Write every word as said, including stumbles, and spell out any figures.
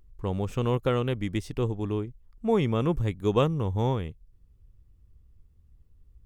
প্ৰমোশ্যনৰ কাৰণে বিবেচিত হ'বলৈ মই ইমানো ভাগ্যৱান নহয়।